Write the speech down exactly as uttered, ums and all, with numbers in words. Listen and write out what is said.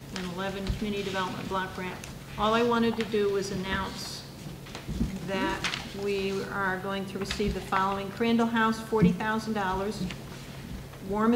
and eleven Community Development Block Grant. All I wanted to do was announce that we are going to receive the following: Crandall House, forty thousand dollars, Warm